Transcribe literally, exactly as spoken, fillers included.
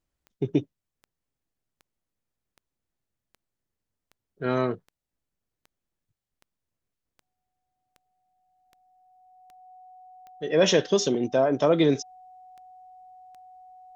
اه. يا باشا اتخصم، انت انت راجل.